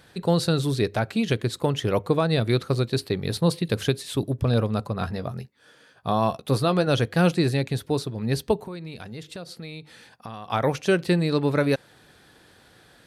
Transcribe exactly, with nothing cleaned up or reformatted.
Konsenzus je taký, že keď skončí rokovanie a vy odchádzate z tej miestnosti, tak všetci sú úplne rovnako nahnevaní. A to znamená, že každý je nejakým spôsobom nespokojný a nešťastný a, a rozčertený, lebo vravia